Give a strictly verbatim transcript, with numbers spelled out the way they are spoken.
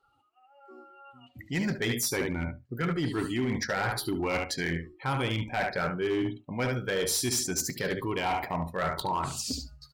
In the beats segment, we're going to be reviewing tracks we work to, how they impact our mood, and whether they assist us to get a good outcome for our clients.